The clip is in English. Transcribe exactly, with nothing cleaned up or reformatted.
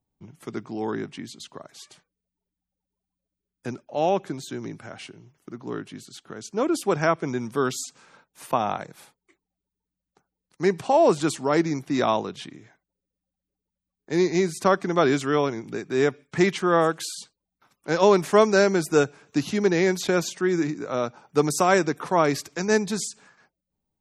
for the glory of Jesus Christ. An all-consuming passion for the glory of Jesus Christ. Notice what happened in verse five. I mean, Paul is just writing theology. And he's talking about Israel, and they have patriarchs. And, oh, and from them is the, the human ancestry, the, uh, the Messiah, the Christ. And then just